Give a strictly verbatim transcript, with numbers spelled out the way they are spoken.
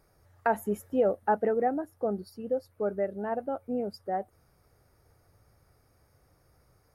Asistió a programas conducidos por Bernardo Neustadt.